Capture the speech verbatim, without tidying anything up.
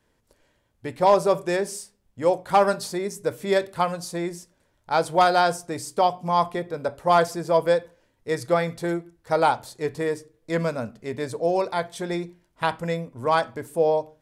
Because of this, your currencies, the fiat currencies, as well as the stock market and the prices of it, is going to collapse. It is imminent. It is all actually happening right before